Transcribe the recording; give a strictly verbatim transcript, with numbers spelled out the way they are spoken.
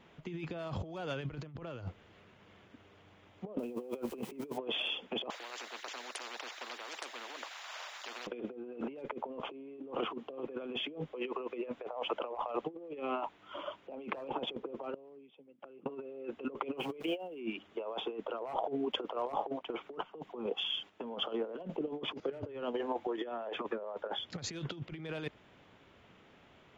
típica jugada de pretemporada? Bueno, yo creo que al principio pues esas jugadas se te pasan muchas veces por la cabeza, pero bueno, yo creo que desde el día que conocí los resultados de la lesión, pues yo creo que ya empezamos a trabajar duro, ya, ya mi cabeza se preparó y se mentalizó de, de lo que nos venía, y, y a base de trabajo, mucho trabajo, mucho esfuerzo, pues hemos salido adelante, lo hemos superado y ahora mismo pues ya es lo que quedaba atrás. ¿Ha sido tu primera lesión